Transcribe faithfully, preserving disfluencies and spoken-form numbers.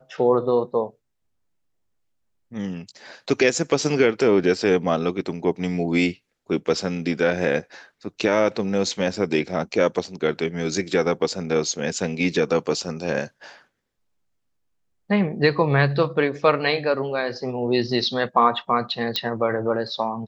छोड़ दो तो। हम्म। तो कैसे पसंद करते हो? जैसे मान लो कि तुमको अपनी मूवी कोई पसंदीदा है, तो क्या तुमने उसमें ऐसा देखा? क्या पसंद करते हो? म्यूजिक ज्यादा पसंद है उसमें, संगीत ज्यादा पसंद है? नहीं देखो, मैं तो प्रिफर नहीं करूंगा ऐसी मूवीज जिसमें पांच पांच छह छह बड़े बड़े सॉन्ग